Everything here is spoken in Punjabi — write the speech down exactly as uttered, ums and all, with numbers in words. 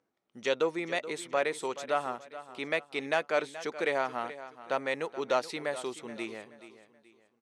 ਜਦੋਂ ਵੀ ਮੈਂ ਇਸ ਬਾਰੇ ਸੋਚਦਾ ਹਾਂ ਕਿ ਮੈਂ ਕਿੰਨਾ ਕਰਜ਼ ਚੁੱਕ ਰਿਹਾ ਹਾਂ ਤਾਂ ਮੈਨੂੰ ਉਦਾਸੀ ਮਹਿਸੂਸ ਹੁੰਦੀ ਹੈ।